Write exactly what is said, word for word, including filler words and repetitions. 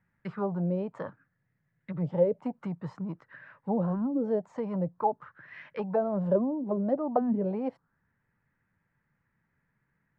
zich wilde meten. Ik begreep die types niet. Hoe haalden ze het zich in de kop? Ik ben een vrouw van middelbare leeftijd.